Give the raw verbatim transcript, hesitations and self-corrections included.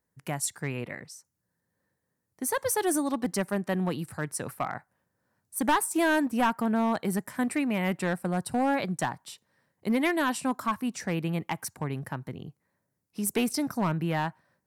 guest creators. This episode is a little bit different than what you've heard so far. Sebastian Diacono is a country manager for Latour and Dutch, an international coffee trading and exporting company. He's based in Colombia,